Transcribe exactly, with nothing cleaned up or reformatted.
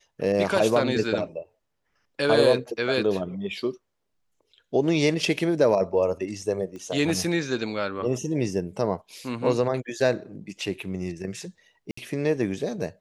Ee, Birkaç hayvan tane izledim. mezarlığı. Hayvan Evet, mezarlığı evet. var meşhur. Onun yeni çekimi de var bu arada, izlemediysen hani. Yenisini izledim galiba. Yenisini mi izledin? Tamam. Hı O hı. zaman güzel bir çekimini izlemişsin. İlk filmleri de güzel de.